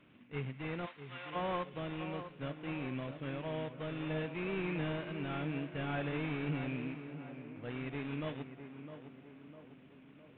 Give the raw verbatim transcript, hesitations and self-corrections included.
اهدنا الصراط المستقيم صراط الذين أنعمت عليهم غير المغضوب